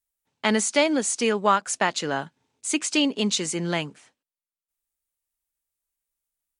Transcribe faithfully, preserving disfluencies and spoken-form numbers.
and a stainless steel wok spatula, sixteen inches in length.